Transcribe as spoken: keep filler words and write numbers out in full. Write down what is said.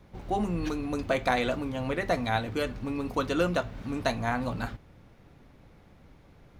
ว่ามึงมึงมึงไปไกลแล้วมึงยังไม่ได้แต่งงานเลยเพื่อนมึงมึงควรจะเริ่มจากมึงแต่งงานก่อนนะ